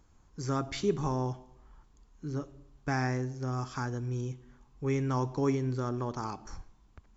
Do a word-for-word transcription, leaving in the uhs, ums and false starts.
The people the, by the had me, we now going the load up.